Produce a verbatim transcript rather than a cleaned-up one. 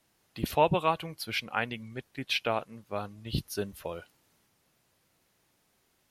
Die Vorberatung zwischen einigen Mitgliedstaaten war nicht sinnvoll.